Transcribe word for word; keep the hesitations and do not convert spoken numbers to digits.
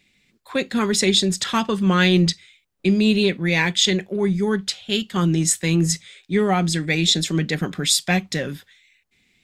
quick conversations, top of mind, immediate reaction, or your take on these things, your observations from a different perspective.